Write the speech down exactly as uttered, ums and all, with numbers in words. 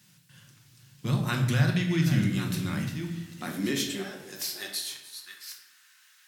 Well, I'm glad to be with you again tonight. I've missed you. It's, it's